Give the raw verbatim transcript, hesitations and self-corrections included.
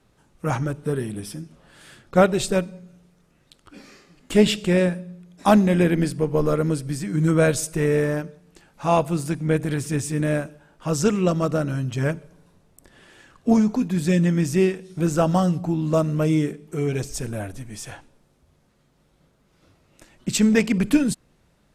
rahmetler eylesin. Kardeşler, keşke annelerimiz, babalarımız bizi üniversiteye, hafızlık medresesine hazırlamadan önce uyku düzenimizi ve zaman kullanmayı öğretselerdi bize. İçimdeki bütün